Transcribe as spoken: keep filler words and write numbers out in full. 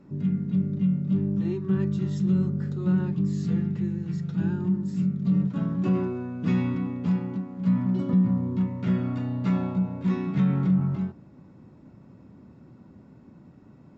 They might just look like circus clowns.